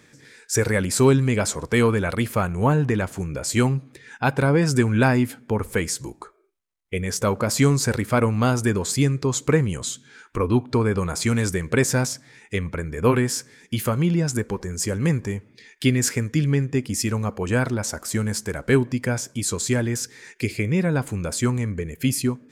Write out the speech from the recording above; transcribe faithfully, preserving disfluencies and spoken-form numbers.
Se realizó el megasorteo de la rifa anual de la Fundación a través de un live por Facebook. En esta ocasión se rifaron más de doscientos premios, producto de donaciones de empresas, emprendedores y familias de Potencialmente, quienes gentilmente quisieron apoyar las acciones terapéuticas y sociales que genera la Fundación en beneficio